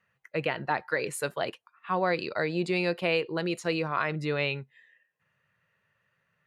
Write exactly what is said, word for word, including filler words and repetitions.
again, that grace of like, how are you? Are you doing okay? Let me tell you how I'm doing.